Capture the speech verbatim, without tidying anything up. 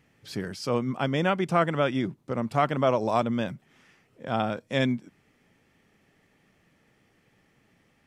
here. So I may not be talking about you, but I'm talking about a lot of men. Uh, and